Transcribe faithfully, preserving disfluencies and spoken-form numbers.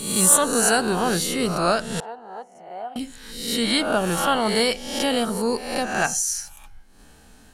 Il s'imposa devant le Suédois suivi par le Finlandais Kalervo Kaplas.